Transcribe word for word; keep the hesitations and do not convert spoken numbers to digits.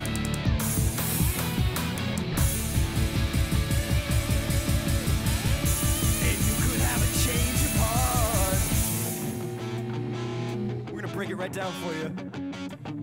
Break it right down for you.